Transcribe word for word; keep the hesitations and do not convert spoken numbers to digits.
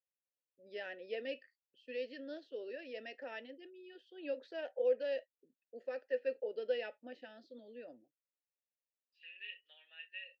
Yani, yemek süreci nasıl oluyor? Yemekhanede mi yiyorsun yoksa orada ufak tefek odada yapma şansın oluyor mu? Şimdi normalde